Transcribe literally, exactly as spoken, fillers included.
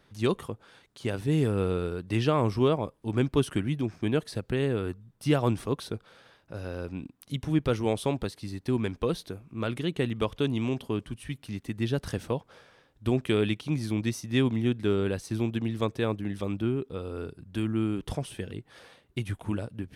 médiocre, qui avait euh, déjà un joueur au même poste que lui, donc meneur, qui s'appelait euh, De'Aaron Fox. Euh, ils ne pouvaient pas jouer ensemble parce qu'ils étaient au même poste, malgré qu'Haliburton il montre tout de suite qu'il était déjà très fort. Donc euh, les Kings ils ont décidé au milieu de la saison deux mille vingt et un deux mille vingt-deux euh, de le transférer. Et du coup là, depuis